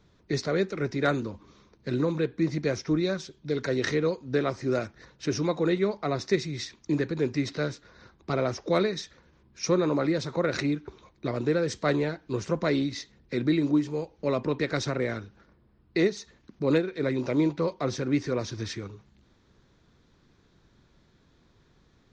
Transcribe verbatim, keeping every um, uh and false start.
esta vez retirando el nombre Príncipe Asturias del callejero de la ciudad. Se suma con ello a las tesis independentistas para las cuales son anomalías a corregir la bandera de España, nuestro país, el bilingüismo o la propia Casa Real. Es poner el ayuntamiento al servicio de la secesión.